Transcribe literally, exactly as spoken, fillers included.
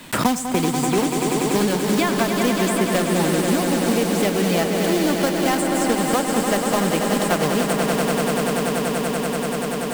France Télévisions. Pour ne rien rater de cet avou en audio, vous pouvez vous abonner à tous nos podcasts sur votre plateforme d'écoute favorite.